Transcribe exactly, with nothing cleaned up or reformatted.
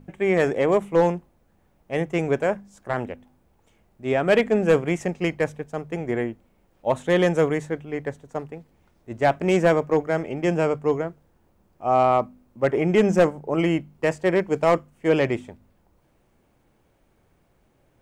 country has ever flown anything with a scramjet. The Americans have recently tested something, the Australians have recently tested something, the Japanese have a program, Indians have a program, uh, but Indians have only tested it without fuel addition.